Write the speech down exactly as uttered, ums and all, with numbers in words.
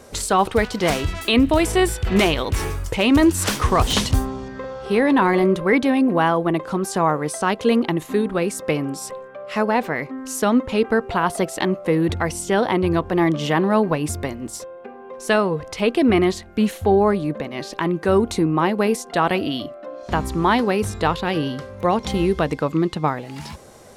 Software today. Invoices? Nailed. Payments? Crushed. Here in Ireland, we're doing well when it comes to our recycling and food waste bins. However, some paper, plastics and food are still ending up in our general waste bins. So take a minute before you bin it and go to my waste dot I E. That's my waste dot I E, brought to you by the Government of Ireland.